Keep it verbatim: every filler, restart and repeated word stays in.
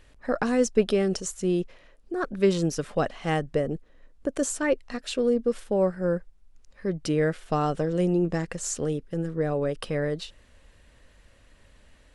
Her eyes began to see, not visions of what had been, but the sight actually before her, her dear father leaning back asleep in the railway carriage.